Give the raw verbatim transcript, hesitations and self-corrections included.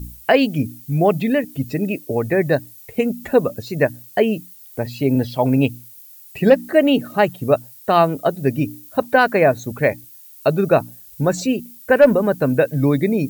ꯑꯩꯒꯤ ꯃꯣꯗ꯭ꯌꯨꯂꯔ ꯀꯤꯆꯟꯒꯤ ꯑꯣꯔꯗꯔꯗ ꯊꯦꯡꯊꯕ ꯑꯁꯤꯗ ꯑꯩ ꯇꯁꯦꯡꯅ ꯁꯥꯎꯅꯤꯡꯉꯤ꯫ ꯊꯤꯜꯂꯛꯀꯅꯤ ꯍꯥꯏꯈꯤꯕ ꯇꯥꯡ ꯑꯗꯨꯗꯒꯤ ꯍꯞꯇꯥ ꯀꯌꯥ ꯁꯨꯈ꯭ꯔꯦ, ꯑꯗꯨꯒ ꯃꯁꯤ ꯀꯔꯝꯕ ꯃꯇꯝꯗ ꯂꯣꯏꯒꯅꯤ